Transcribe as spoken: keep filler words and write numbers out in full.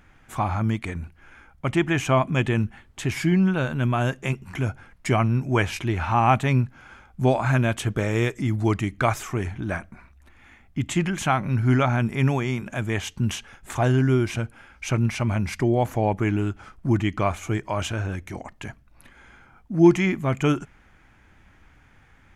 fra ham igen. Og det blev så med den tilsyneladende meget enkle John Wesley Harding, hvor han er tilbage i Woody Guthrie-land. I titelsangen hylder han endnu en af Vestens fredløse, sådan som hans store forbillede Woody Guthrie også havde gjort det. Woody var død